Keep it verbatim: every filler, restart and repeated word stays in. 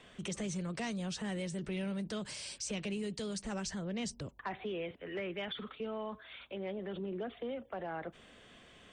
y que estáis en Ocaña, o sea, desde el primer momento se ha querido y todo está basado en esto. Así es, la idea surgió en el año dos mil doce para